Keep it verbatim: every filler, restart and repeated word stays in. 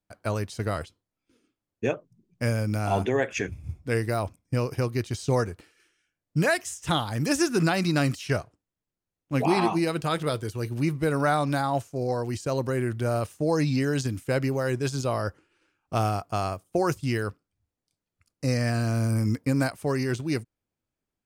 L H Cigars. Yep. And uh, I'll direct you. There you go. He'll he'll get you sorted. Next time, this is the ninety-ninth show. Like wow. we we haven't talked about this. Like we've been around now for we celebrated uh, four years in February. This is our uh, uh, fourth year, and in that four years, we have